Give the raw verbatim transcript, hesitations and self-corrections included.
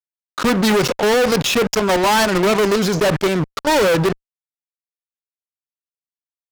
could be with all the chips on the line, and whoever loses that game could